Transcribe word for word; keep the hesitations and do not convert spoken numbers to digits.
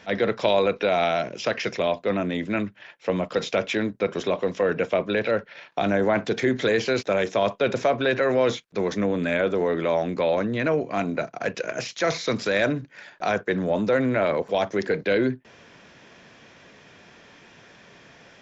I got a call at uh, six o'clock on an evening from a constituent that was looking for a defibrillator, and I went to two places that I thought the defibrillator was. There was no one there. They were long gone, you know, and I, it's just since then I've been wondering uh, what we could do.